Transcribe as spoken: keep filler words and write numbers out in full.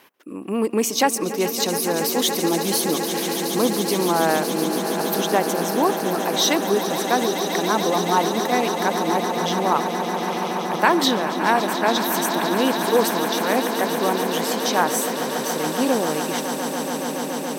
Мы, мы сейчас, вот я сейчас слушателям объясню, мы будем э, обсуждать развод, но Айше будет рассказывать, как она была маленькая и как она это прожила. А также она расскажет со стороны взрослого человека, как бы она уже сейчас среагировала и что